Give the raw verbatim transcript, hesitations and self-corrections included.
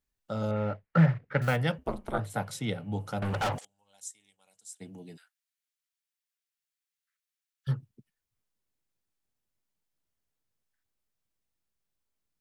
Eee, kenanya per transaksi ya, bukan akumulasi lima ratus ribu gitu.